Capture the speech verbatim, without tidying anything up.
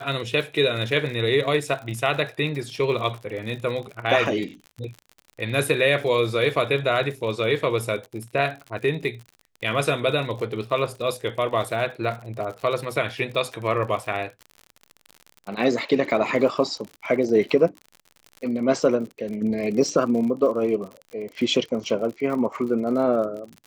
انا مش شايف كده، انا شايف ان الاي اي بيساعدك تنجز شغل اكتر. يعني انت ممكن ده عادي حقيقي. الناس اللي هي في وظائفها هتفضل عادي في وظائفها، بس هتست... هتنتج. يعني مثلا بدل ما كنت بتخلص تاسك في اربع ساعات، لا انت هتخلص مثلا عشرين تاسك في اربع ساعات. انا عايز احكي لك على حاجه خاصه بحاجه زي كده. ان مثلا كان لسه من مده قريبه في شركه انا شغال فيها، المفروض ان انا